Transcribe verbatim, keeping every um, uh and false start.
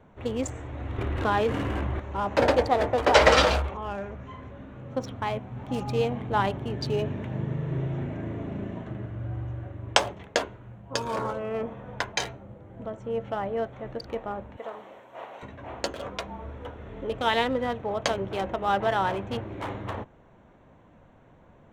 Please guys आप उसके channel पर जाइए और सब्सक्राइब कीजिए, लाइक कीजिए और बस ये फ्राई होते हैं तो उसके बाद फिर हम निकाला। मुझे आज बहुत तंग किया था, बार बार आ रही थी।